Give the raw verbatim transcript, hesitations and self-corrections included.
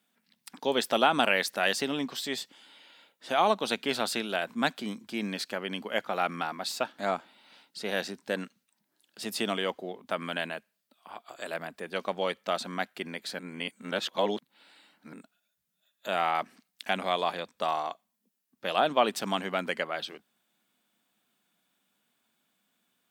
kovista lämäreistä, ja siinä oli niinku siis, se alkoi se kisa silleen, että McKinnis kävi niinku eka lämmäämässä. Ja. Siihen sitten, sit siinä oli joku tämmöinen et, elementti, että joka voittaa sen McKinniksen, niin N H L lahjoittaa pelaajan valitsemaan hyvän tekeväisyyttä.